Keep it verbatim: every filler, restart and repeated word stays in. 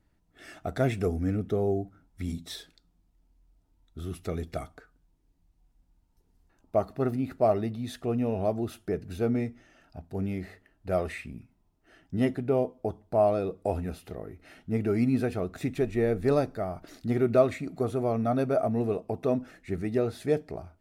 A každou minutou víc. Zůstali tak. Pak prvních pár lidí sklonilo hlavu zpět k zemi a po nich další. Někdo odpálil ohňostroj. Někdo jiný začal křičet, že je vyleká. Někdo další ukazoval na nebe a mluvil o tom, že viděl světla.